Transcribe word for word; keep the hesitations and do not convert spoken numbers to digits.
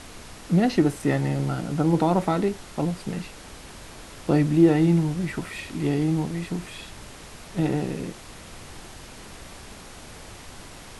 ماشي، بس يعني ما ده المتعارف عليه، خلاص ماشي. طيب ليه عين وما بيشوفش، ليه عين وما بيشوفش. آه